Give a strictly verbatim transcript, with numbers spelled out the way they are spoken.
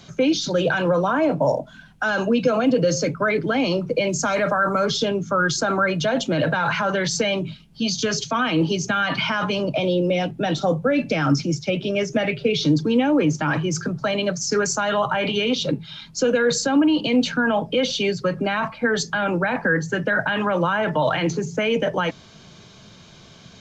facially unreliable. Um, we go into this at great length inside of our motion for summary judgment about how they're saying he's just fine. He's not having any man- mental breakdowns. He's taking his medications. We know he's not. He's complaining of suicidal ideation. So there are so many internal issues with NAVCARE's own records that they're unreliable. And to say that, like,